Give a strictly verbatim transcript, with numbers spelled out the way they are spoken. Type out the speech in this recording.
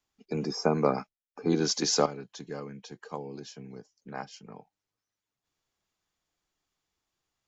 In December, Peters decided to go into coalition with National.